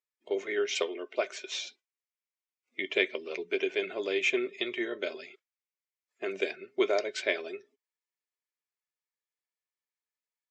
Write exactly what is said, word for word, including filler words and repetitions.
over your solar plexus. You take a little bit of inhalation into your belly, and then, without exhaling,